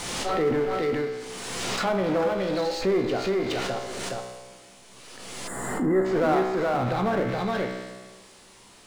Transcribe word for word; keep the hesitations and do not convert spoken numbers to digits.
ている神の聖者だ。イエスが黙れ黙れ